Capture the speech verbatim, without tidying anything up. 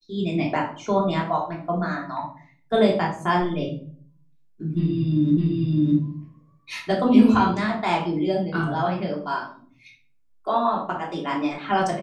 พี่ไหนๆแบบช่วงเนี้ยบล็อกมันก็มาเนาะก็เลยตัดสั้นเลยอืออืหือมอืมแล้วก็มีเอ๊ะความหน้าแตกอยู่เรื่องหนึ่งอ่าจะเล่าให้เธอฟังก็ปกติแล้วเนี่ยถ้าเราจะไป